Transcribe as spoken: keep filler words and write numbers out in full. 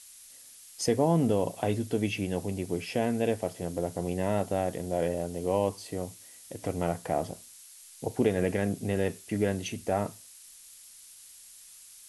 Secondo, hai tutto vicino, quindi puoi scendere, farti una bella camminata, riandare al negozio e tornare a casa. Oppure nelle, gran- nelle più grandi città